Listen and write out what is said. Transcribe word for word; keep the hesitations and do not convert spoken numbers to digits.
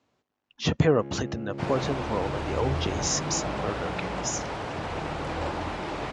Shapiro played an important role in the O J Simpson murder case.